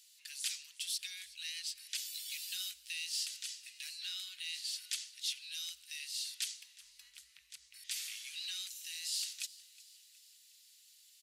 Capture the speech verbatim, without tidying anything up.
Cause I want you skirtless, and you know this, and I notice that you know this, and you know this.